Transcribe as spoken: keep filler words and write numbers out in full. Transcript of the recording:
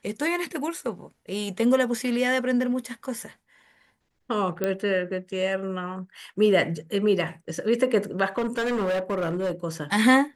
estoy en este curso po, y tengo la posibilidad de aprender muchas cosas. Oh, qué, te- qué tierno. Mira, yo- eh, mira, es- viste que vas contando y me voy acordando de cosas. Ajá.